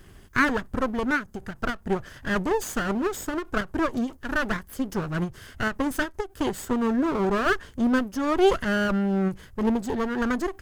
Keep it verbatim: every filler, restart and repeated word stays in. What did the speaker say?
alla problematica proprio eh, del sonno sono proprio i ragazzi giovani. Eh, pensate che sono loro i maggiori, ehm, la, la maggiore